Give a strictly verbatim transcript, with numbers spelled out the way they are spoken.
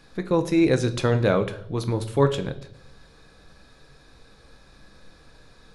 Difficulty, as it turned out, was most fortunate.